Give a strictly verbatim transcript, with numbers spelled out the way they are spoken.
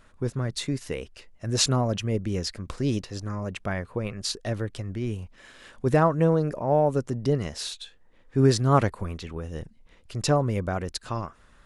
with my toothache, and this knowledge may be as complete as knowledge by acquaintance ever can be, without knowing all that the dentist, who is not acquainted with it, can tell me about its cough.